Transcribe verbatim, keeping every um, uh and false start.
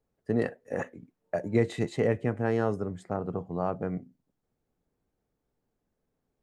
Seni e, e, geç şey erken falan yazdırmışlardır okula. Ben